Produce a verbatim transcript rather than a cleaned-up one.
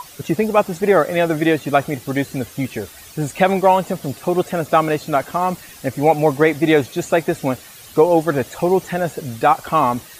what you think about this video or any other videos you'd like me to produce in the future. This is Kevin Garlington from Total Tennis Domination dot com, and if you want more great videos just like this one, go over to Total Tennis dot com